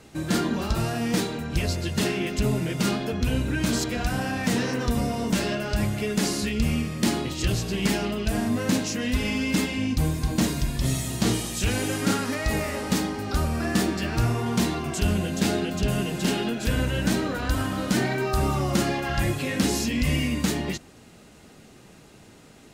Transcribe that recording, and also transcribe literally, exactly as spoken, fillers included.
Why? Yesterday you told me about the blue, blue sky, and all that I can see is just a yellow lemon tree. Turning my head up and down, turning, turning, turning, turning, turning around, and all that I can see is